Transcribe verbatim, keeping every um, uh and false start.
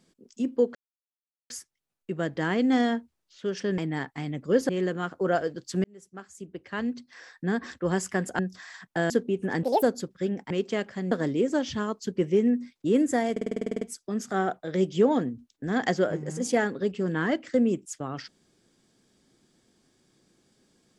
E-Books über deine Social eine, eine größere Kanäle mach oder zumindest mach sie bekannt. Ne? Du hast ganz an äh, zu bieten, einen Leser zu bringen, eine Mediakanäle, Leserschar zu gewinnen, jenseits unserer Region. Ne? Also mhm. es ist ja ein Regionalkrimi zwar